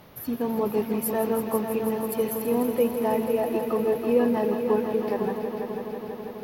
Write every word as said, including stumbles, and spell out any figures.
Ha sido modernizado con financiación de Italia y convertido en aeropuerto internacional.